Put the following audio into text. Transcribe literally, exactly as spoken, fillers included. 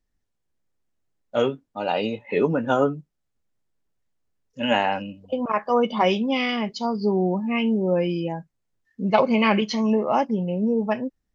Ừ, họ lại hiểu mình hơn, nên là Nhưng mà tôi thấy nha, cho dù hai người à, dẫu thế nào đi chăng nữa thì nếu như vẫn